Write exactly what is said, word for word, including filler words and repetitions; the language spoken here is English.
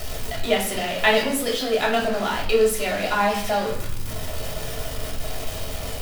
yesterday, and it was literally, I'm not gonna lie, it was scary. I felt